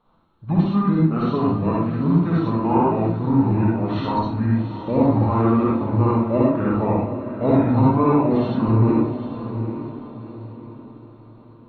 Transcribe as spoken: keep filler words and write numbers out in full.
दूसरे दिन ऐसा हुआ कि उनके सरदार और फिर और शास्त्री और महाराजा अंदर और कैफा और यूहन्ना और सिकंदर